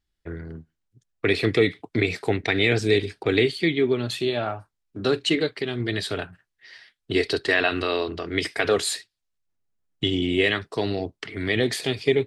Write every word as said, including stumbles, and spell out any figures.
Mm, Por ejemplo, y- mis compañeros del colegio, yo conocí a dos chicas que eran venezolanas. Y esto estoy hablando de dos mil catorce. Y eran como primeros extranjeros